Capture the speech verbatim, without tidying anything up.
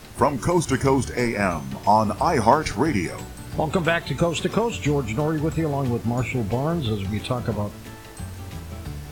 From Coast to Coast A M on iHeartRadio. Welcome back to Coast to Coast. George Noory with you along with Marshall Barnes as we talk about